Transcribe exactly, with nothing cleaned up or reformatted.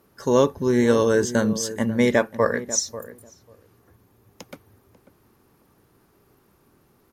Colloquialisms and made-up words.